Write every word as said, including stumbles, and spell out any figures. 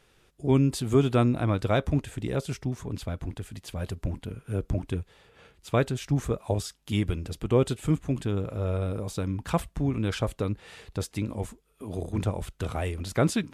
und würde dann einmal drei Punkte für die erste Stufe und zwei Punkte für die zweite Punkte, äh, Punkte, zweite Stufe ausgeben. Das bedeutet fünf Punkte äh, aus seinem Kraftpool und er schafft dann das Ding auf runter auf drei. Und das Ganze